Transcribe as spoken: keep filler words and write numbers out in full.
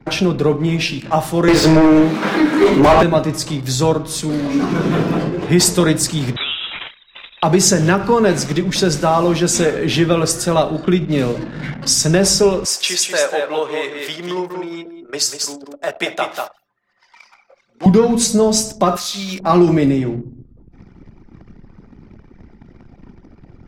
strašno drobnějších aforismů, matematických vzorců, historických, aby se nakonec, kdy už se zdálo, že se živel zcela uklidnil, snesl z čisté oblohy výmluvný mistrův epitaf. Budoucnost patří aluminiu.